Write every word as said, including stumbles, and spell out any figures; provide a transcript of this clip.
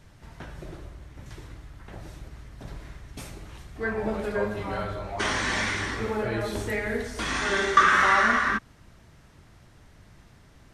Where do we want to go? You guys on you want to go upstairs or at the bottom?